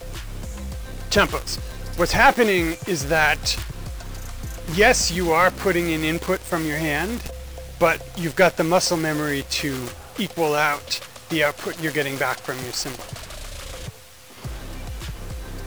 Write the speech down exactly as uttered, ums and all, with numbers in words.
Tempos. What's happening is that, yes, you are putting in input from your hand, but you've got the muscle memory to equal out the output you're getting back from your cymbal.